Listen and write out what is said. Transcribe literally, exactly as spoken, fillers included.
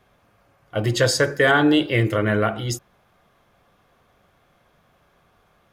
A diciassette anni entra nella East